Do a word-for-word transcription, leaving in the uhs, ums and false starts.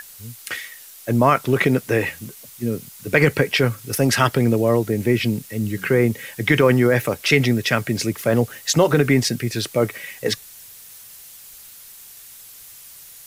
And Mark, looking at the, you know, the bigger picture, the things happening in the world, the invasion in Ukraine, a good on UEFA changing the Champions League final. It's not going to be in Saint Petersburg. It's